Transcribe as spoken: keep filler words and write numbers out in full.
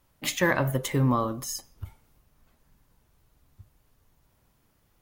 Mixture of the two modes.